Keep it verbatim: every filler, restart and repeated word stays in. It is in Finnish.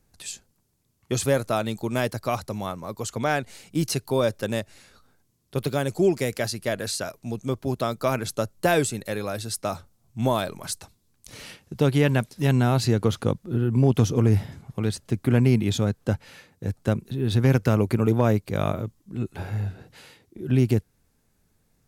jos vertaa niin kuin näitä kahta maailmaa, koska mä en itse koe, että ne, totta kai ne kulkee käsi kädessä, mutta me puhutaan kahdesta täysin erilaisesta maailmasta. Toki jännä, jännä asia, koska muutos oli, oli sitten kyllä niin iso, että, että se vertailukin oli vaikeaa. Liike